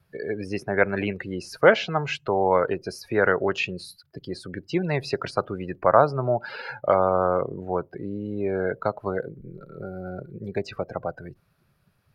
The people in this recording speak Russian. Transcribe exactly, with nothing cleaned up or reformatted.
здесь, наверное, линк есть с фэшном, что эти сферы очень такие субъективные, все красоту видят по-разному. Вот. И как вы негатив отрабатываете?